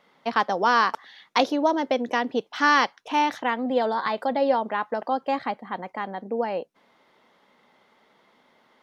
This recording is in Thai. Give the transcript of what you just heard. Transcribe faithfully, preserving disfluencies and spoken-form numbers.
ค่ะแต่ว่าไอซ์คิดว่ามันเป็นการผิดพลาดแค่ครั้งเดียวแล้วไอซ์ก็ได้ยอมรับแล้วก็แก้ไขสถานการณ์นั้นด้วย